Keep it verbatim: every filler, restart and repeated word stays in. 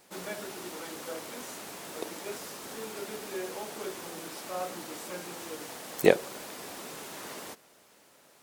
the method to be in practice, but it just feels a bit uh, awkward when you start with the sentences. Yeah.